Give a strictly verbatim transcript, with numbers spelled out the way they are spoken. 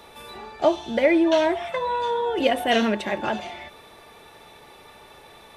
Oh, there you are. Hello. Yes, I don't have a tripod.